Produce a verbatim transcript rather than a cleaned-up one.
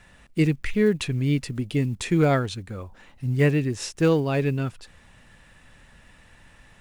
It appeared to me to begin two hours ago, and yet it is still light enough to...